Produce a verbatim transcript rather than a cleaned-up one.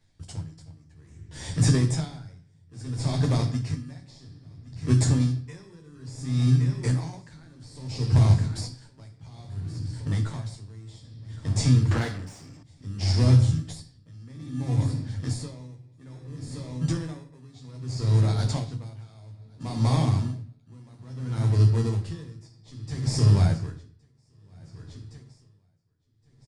of twenty twenty-three. And today, Ty is going to talk about the connection between illiteracy and all kinds of social problems like poverty and incarceration and teen pregnancy and drug use and many more. And so, you know, so during our original episode, I, I talked about how my mom, when my brother and I were, were little kids, she would take us to the library.